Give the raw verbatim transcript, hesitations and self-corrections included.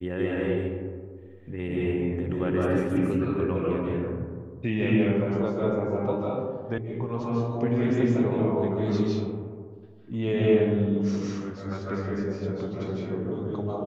guía de, de, de lugares turísticos de Colombia. Sí, hay algunas datas de unos periodistas que lo tengo eso. Y él uf, es una experiencia súper chévere, como